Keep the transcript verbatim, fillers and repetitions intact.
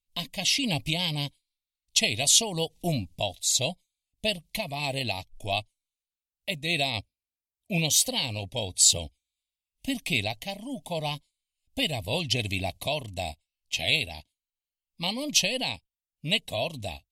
A Cascina Piana c'era solo un pozzo per cavare l'acqua, ed era uno strano pozzo, perché la carrucola per avvolgervi la corda c'era, ma non c'era né corda